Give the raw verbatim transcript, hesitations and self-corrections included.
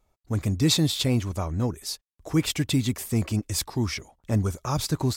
When conditions change without notice, quick strategic thinking is crucial. And with obstacles